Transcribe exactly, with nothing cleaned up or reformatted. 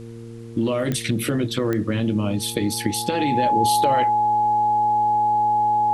large confirmatory randomized phase three study that will start